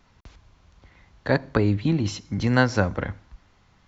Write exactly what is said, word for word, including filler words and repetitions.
как появились динозавры